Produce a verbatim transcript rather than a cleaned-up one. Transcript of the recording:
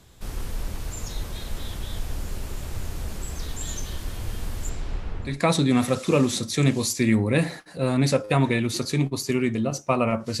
Nel caso di una frattura lussazione posteriore, eh, noi sappiamo che le lussazioni posteriori della spalla rappresentano